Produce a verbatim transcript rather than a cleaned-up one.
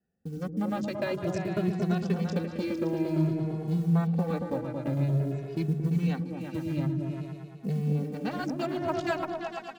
זאת ממש הייתה ההתבוננות הראשונה שלי של כאילו, מה קורה פה, כאילו פנייה, פנייה. ואז בוא נתחשב.